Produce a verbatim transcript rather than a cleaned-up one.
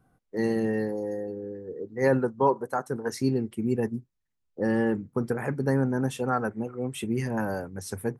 آه، اللي هي الاطباق بتاعه الغسيل الكبيره دي. آه، كنت بحب دايما ان انا اشيلها على دماغي وامشي بيها مسافات